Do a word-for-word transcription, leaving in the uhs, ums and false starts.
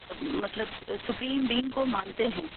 मतलब supreme being को मानते हैं